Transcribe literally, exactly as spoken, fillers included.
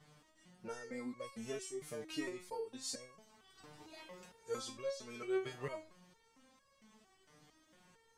Nah, man, we making history. Finna kill these folk with this single. It was a blessing, man. You know that big brother.